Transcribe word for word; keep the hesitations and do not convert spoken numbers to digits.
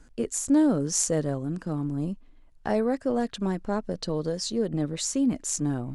"It snows," said Ellen calmly. "I recollect my papa told us you had never seen it snow."